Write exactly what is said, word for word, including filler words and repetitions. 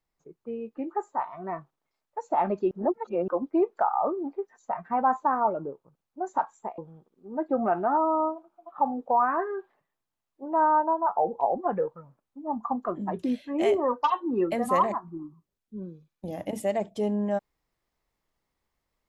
Chị đi kiếm khách sạn nè. Khách sạn thì chị lúc chị cũng kiếm cỡ những cái khách sạn hai ba sao là được. Nó sạch sẽ. Nói chung là nó, nó không quá nó nó nó ổn ổn là được rồi. Đúng không? Không cần Ừ. phải chi phí Ê, quá nhiều em cho sẽ nó đặt làm gì. Ừ. dạ, em sẽ đặt trên